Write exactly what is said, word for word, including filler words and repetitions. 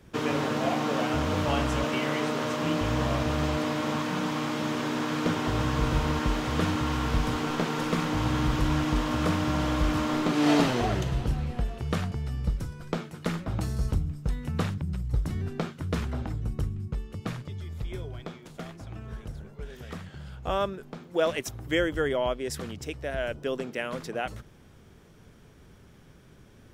Um, well, it's very, very obvious when you take the building down to that